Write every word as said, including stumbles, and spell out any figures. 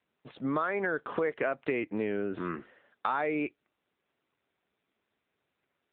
It's minor, quick update news. Mm. I